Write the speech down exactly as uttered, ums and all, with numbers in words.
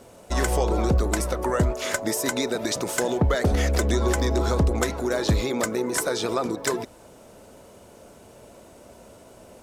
Eu follow no teu Instagram, de seguida deixa um follow back. Todo iludido, eu tomei coragem, rima, nem mensagem lá no teu